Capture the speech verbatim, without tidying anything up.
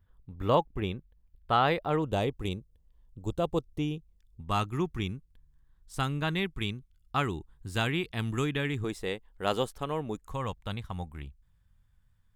Block print, Tai আৰু ডাই print, gotapatti, বাগৰু print, Sanganer print, আৰু জাৰী এমব্ৰইডাৰী হৈছে ৰাজস্থানৰ মুখ্য ৰপ্তানি সামগ্ৰী।